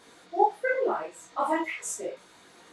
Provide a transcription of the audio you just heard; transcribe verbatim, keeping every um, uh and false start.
All film lights are fantastic.